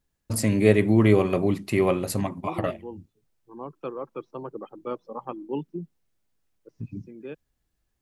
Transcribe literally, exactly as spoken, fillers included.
سنجاري بوري ولا بولتي ولا سمك بحر؟ بولت بولت. انا اكتر اكتر سمكه بحبها بصراحه البولتي، بس السنجاري